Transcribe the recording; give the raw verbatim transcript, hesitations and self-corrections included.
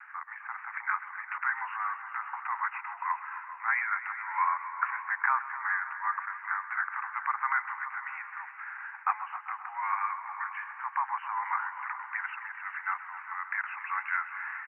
Ministerstwa Finansów i tutaj można dyskutować długo, na ile to była kwestia kasy, na ile to była kwestia dyrektorów departamentów, wiceministrów, a może to była w ogóle dziedzictwo Pawła Szałamachy, który był pierwszym ministrem finansów w pierwszym rządzie